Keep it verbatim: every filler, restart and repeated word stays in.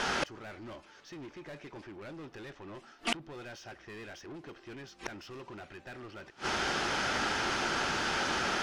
Churrar no. Significa que configurando el teléfono, tú podrás acceder a según qué opciones tan solo con apretar los laterales.